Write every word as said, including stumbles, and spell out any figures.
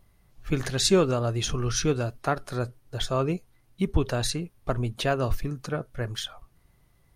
Filtració de la dissolució de tàrtrat de sodi i potassi per mitjà del filtre premsa.